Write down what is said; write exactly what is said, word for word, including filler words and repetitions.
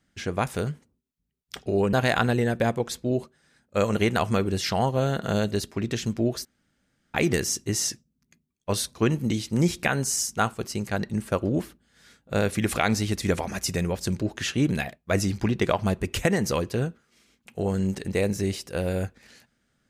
Waffe. Und nachher Annalena Baerbocks Buch äh, und reden auch mal über das Genre äh, des politischen Buchs. Beides ist aus Gründen, die ich nicht ganz nachvollziehen kann, in Verruf. Äh, viele fragen sich jetzt wieder, warum hat sie denn überhaupt so ein Buch geschrieben? Naja, weil sie sich in Politik auch mal bekennen sollte. Und in der Hinsicht äh,